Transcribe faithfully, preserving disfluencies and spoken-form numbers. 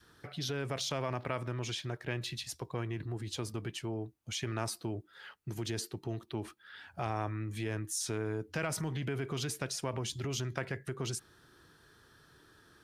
taki, że Warszawa naprawdę może się nakręcić i spokojnie mówić o zdobyciu osiemnastu dwudziestu punktów, um, więc teraz mogliby wykorzystać słabość drużyn tak jak wykorzystali